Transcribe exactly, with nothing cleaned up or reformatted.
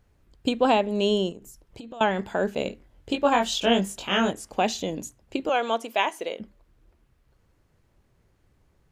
People have needs. People are imperfect. People have strengths, talents, questions. People are multifaceted.